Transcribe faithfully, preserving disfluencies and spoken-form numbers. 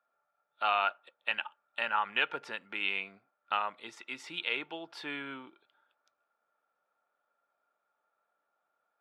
uh, an an omnipotent being, um, is is he able to